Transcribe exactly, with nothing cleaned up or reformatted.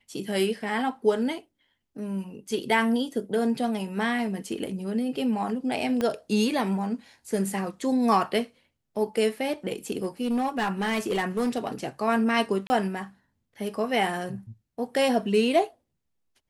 Chị thấy khá là cuốn đấy. Ừm, chị đang nghĩ thực đơn cho ngày mai mà chị lại nhớ đến cái món lúc nãy em gợi ý là món sườn xào chua ngọt đấy. Ok phết, để chị có khi nốt vào mai chị làm luôn cho bọn trẻ con mai cuối tuần mà. Thấy có vẻ ok hợp lý đấy.